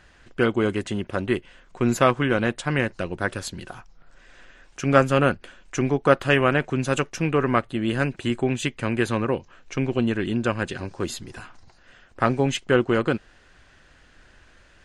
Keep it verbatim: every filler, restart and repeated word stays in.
특별구역에 진입한 뒤 군사훈련에 참여했다고 밝혔습니다. 중간선은 중국과 타이완의 군사적 충돌을 막기 위한 비공식 경계선으로 중국은 이를 인정하지 않고 있습니다. 반공식 별구역은